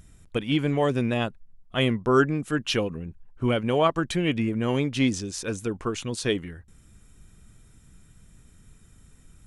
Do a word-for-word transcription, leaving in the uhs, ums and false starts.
But even more than that, I am burdened for children who have no opportunity of knowing Jesus as their personal Savior.